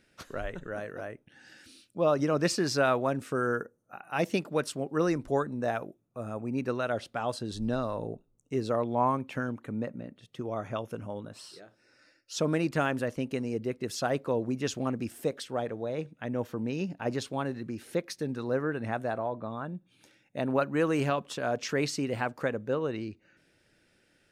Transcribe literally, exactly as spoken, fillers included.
Right, right, right. Well, you know, this is uh, one for, I think what's really important that uh, we need to let our spouses know is our long-term commitment to our health and wholeness. Yeah. So many times I think in the addictive cycle, we just want to be fixed right away. I know for me, I just wanted to be fixed and delivered and have that all gone. And what really helped uh, Tracy to have credibility